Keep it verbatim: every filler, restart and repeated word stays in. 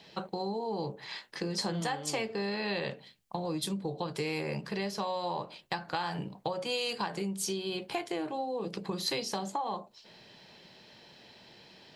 하고 그 음, 전자책을 어, 요즘 보거든. 그래서 약간 어디 가든지 패드로 이렇게 볼 수 있어서